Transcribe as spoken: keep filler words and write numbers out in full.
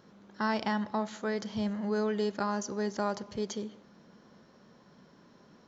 I am afraid him will leave us without pity.